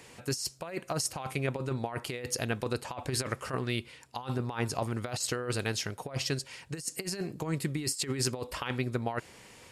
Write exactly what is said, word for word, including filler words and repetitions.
Despite us talking about the markets and about the topics that are currently on the minds of investors and answering questions, this isn't going to be a series about timing the market